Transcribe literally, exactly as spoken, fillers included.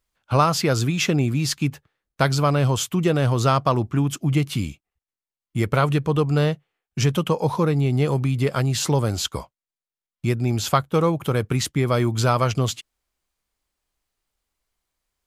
Hlásia zvýšený výskyt tzv. Studeného zápalu pľúc u detí. Je pravdepodobné, že toto ochorenie neobíde ani Slovensko. Jedným z faktorov, ktoré prispievajú k závažnosti